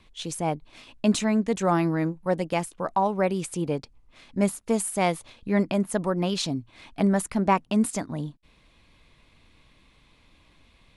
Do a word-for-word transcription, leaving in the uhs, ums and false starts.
she said, entering the drawing room where the guests were already seated. "Miss Fisk says you're in insubordination and must come back instantly."